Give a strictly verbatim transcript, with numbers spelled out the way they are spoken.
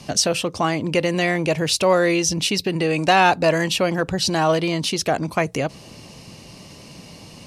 that social client and get in there and get her stories. And she's been doing that better and showing her personality, and she's gotten quite the up.